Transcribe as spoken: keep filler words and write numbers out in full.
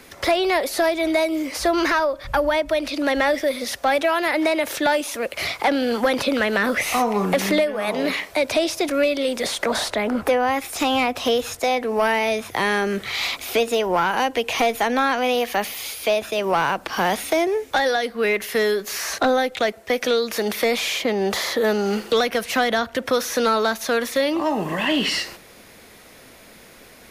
Playing outside, and then somehow a web went in my mouth with a spider on it, and then a fly through, um, went in my mouth. Oh, It flew no. in. It tasted really disgusting. The worst thing I tasted was um, fizzy water, because I'm not really a fizzy water person. I like weird foods. I like like pickles and fish, and um, like I've tried octopus and all that sort of thing. Oh, right.